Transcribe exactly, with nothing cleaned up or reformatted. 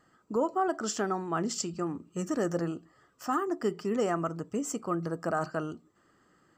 கோபாலகிருஷ்ணனும் மனுஷியும் எதிரெதிரில் ஃபேனுக்கு கீழே அமர்ந்து பேசி கொண்டிருக்கிறார்கள்.